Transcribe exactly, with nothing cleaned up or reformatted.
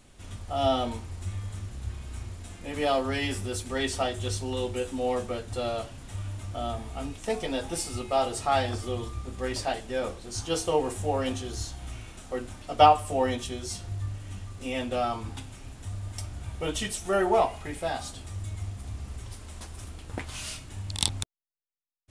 Um, maybe I'll raise this brace height just a little bit more, but uh, um, I'm thinking that this is about as high as those, the brace height goes. It's just over four inches, or about four inches, and um, but it shoots very well, pretty fast.